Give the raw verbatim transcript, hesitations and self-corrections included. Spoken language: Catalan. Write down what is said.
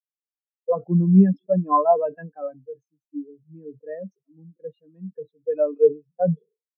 L'economia espanyola va tancar l'exercici dos mil tres amb un creixement que supera els registrats